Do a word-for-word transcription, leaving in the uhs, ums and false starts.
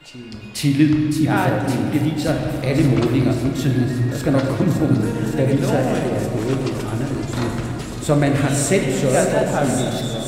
Tillid, ja, det viser alle målinger indtil nu. Der skal nok kun få der viser, at det er gået lidt anderledes. Så man har selv sørget for at